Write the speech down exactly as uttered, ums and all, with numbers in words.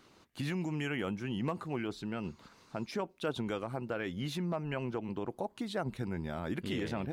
기준금리를 연준이 이만큼 올렸으면 한 취업자 증가가 한 달에 이십만 명 정도로 꺾이지 않겠느냐 이렇게 예. 예상을